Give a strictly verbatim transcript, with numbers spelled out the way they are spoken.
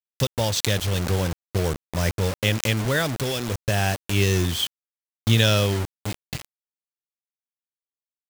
football scheduling going forward, Michael. And and where I'm going with that is, you know,